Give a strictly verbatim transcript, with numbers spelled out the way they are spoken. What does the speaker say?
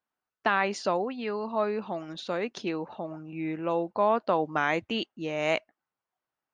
大嫂要去洪水橋鴻儒路嗰度買啲嘢